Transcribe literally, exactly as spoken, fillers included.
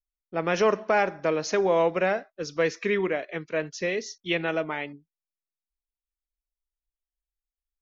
La major part de la seva obra es va escriure en francès i en alemany.